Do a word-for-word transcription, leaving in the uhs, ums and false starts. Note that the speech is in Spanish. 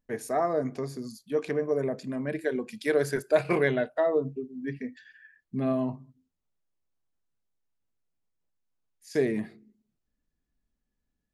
pesada, entonces yo que vengo de Latinoamérica lo que quiero es estar relajado, entonces dije, no, sí.